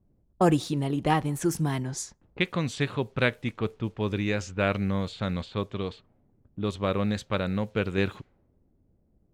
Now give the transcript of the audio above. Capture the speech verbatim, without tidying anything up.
originalidad en sus manos. ¿Qué consejo práctico tú podrías darnos a nosotros, los varones, para no perder